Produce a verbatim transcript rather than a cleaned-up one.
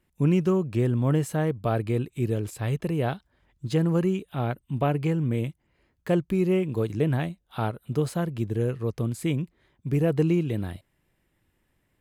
ᱩᱱᱤᱫᱚ ᱜᱮᱞᱢᱚᱲᱮᱥᱟᱭ ᱵᱟᱨᱜᱮᱞ ᱤᱨᱟᱹᱞ ᱥᱟᱹᱦᱤᱛ ᱨᱮᱭᱟᱜ ᱡᱟᱱᱩᱣᱟᱨᱤ ᱟᱨ ᱵᱟᱨᱜᱮᱞ ᱢᱮ ᱠᱟᱞᱯᱤ ᱨᱮ ᱜᱚᱡ ᱞᱮᱱᱟᱭ ᱟᱨ ᱫᱚᱥᱟᱨ ᱜᱤᱫᱽᱨᱟᱹ ᱨᱚᱛᱚᱱ ᱥᱤᱝ ᱵᱤᱨᱟᱹᱫᱟᱹᱞᱤ ᱞᱮᱱᱟᱭ ᱾